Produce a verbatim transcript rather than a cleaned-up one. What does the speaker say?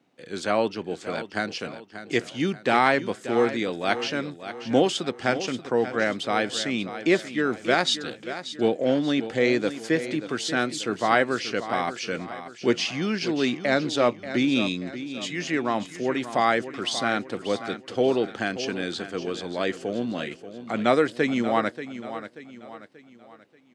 is eligible for that pension. If you die before the election, most of the pension programs I've seen, if you're vested, will only pay the fifty percent survivorship option, which usually ends up being, it's usually around forty-five percent of what the total pension is if it was a life only. Another thing you want to